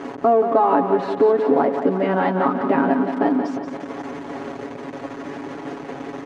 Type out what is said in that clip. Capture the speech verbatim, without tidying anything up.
O God, restore to life the man I knocked down at the fence.